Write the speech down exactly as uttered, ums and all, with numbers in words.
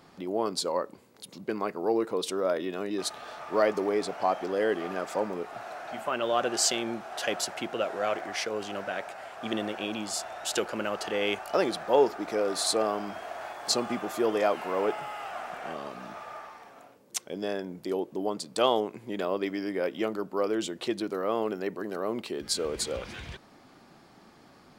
One, so it's been like a roller coaster ride, you know, you just ride the waves of popularity and have fun with it. You find a lot of the same types of people that were out at your shows, you know, back even in the eighties, still coming out today? I think it's both, because um, some people feel they outgrow it. Um, and then the old, the ones that don't, you know, they've either got younger brothers or kids of their own, and they bring their own kids, so it's a